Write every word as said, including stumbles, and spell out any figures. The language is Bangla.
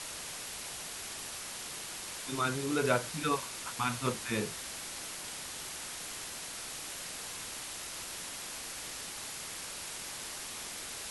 ওই মাছগুলো যাচ্ছিল মাছ ধরতে।